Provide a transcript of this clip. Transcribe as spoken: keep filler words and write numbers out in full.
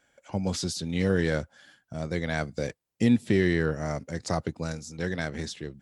homocystinuria, uh, they're going to have the inferior um, ectopic lens, and they're going to have a history of